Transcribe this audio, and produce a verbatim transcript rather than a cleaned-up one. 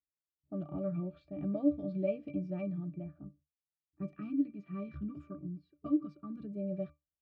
van de Allerhoogste en mogen we ons leven in zijn hand leggen. Uiteindelijk is hij genoeg voor ons, ook als andere dingen weg